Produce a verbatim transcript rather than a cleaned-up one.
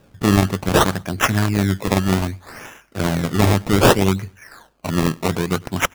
Tudunk akkor ezeken csinálni, amikor egy új lehetőség, ami adódott most